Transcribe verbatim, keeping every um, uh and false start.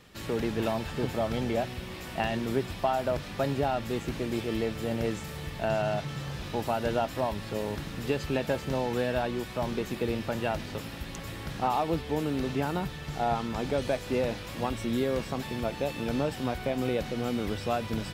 Story belongs to from India, and which part of Punjab basically he lives in, his uh, forefathers are from. So just let us know, where are you from basically in Punjab? So uh, I was born in Ludhiana. Um, I go back there once a year or something like that. You know, most of my family at the moment resides in Australia.